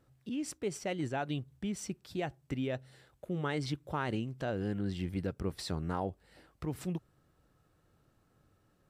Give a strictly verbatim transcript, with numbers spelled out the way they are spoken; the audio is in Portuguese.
e especializado em psiquiatria, com mais de quarenta anos de vida profissional, profundo